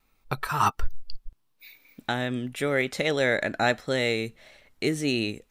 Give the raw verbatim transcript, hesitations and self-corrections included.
a cop. I'm Jory Taylor, and I play Izzy,